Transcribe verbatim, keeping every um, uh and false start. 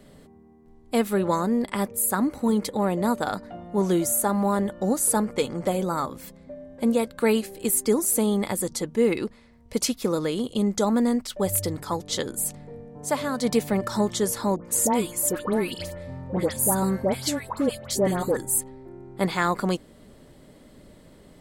Everyone, at some point or another, will lose someone or something they love, and yet grief is still seen as a taboo, particularly in dominant Western cultures. So how do different cultures hold space for grief, and are some better equipped than others? And how can we